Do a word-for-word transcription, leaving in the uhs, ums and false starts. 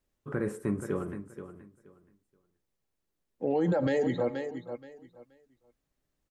per estensione. O in America.